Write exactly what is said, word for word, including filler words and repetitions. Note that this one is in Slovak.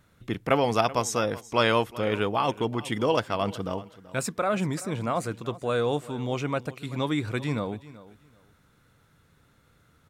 Pri prvom zápase v play-off to je, že wow, klobučík dole, chalan, čo dal. Ja si práve že myslím, že naozaj toto play-off môže mať takých nových hrdinov.